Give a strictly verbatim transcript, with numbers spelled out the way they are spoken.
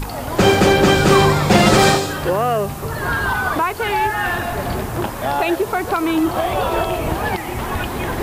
Whoa. Bye, Terry. Thank you for coming.